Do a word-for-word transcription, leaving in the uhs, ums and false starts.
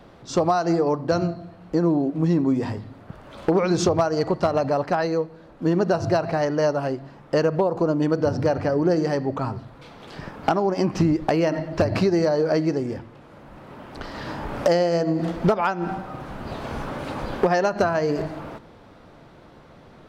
Soomaaliya oo dhan inuu muhiim u yahay ubuucda Soomaaliya ku taala gaalkacayo muhiimadaas gaarka ah ay leedahay airportkuna muhiimadaas gaarka uu leeyahay buu ka hadlay anaguna intii ayaan taakiidayaa ayidaya een dabcan waxay la tahay